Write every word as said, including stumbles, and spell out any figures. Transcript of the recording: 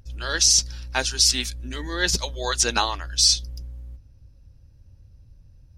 The nurse has received numerous awards and honors.